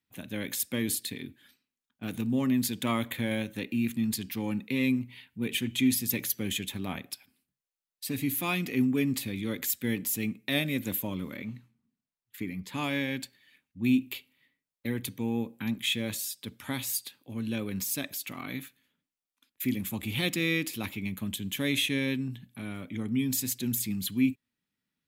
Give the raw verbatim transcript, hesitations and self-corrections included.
that they're exposed to. Uh, the mornings are darker, the evenings are drawn in, which reduces exposure to light. So if you find in winter you're experiencing any of the following, feeling tired, weak, irritable, anxious, depressed, or low in sex drive, feeling foggy-headed, lacking in concentration, uh, your immune system seems weak,